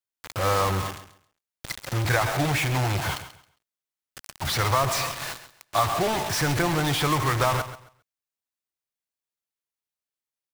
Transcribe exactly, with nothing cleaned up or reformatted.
uh, între acum și nu încă. Observați, acum se întâmplă niște lucruri, dar